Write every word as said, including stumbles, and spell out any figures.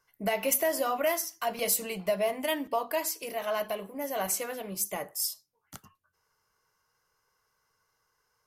D'aquestes obres havia assolit de vendre'n poques i regalat algunes a les seves amistats.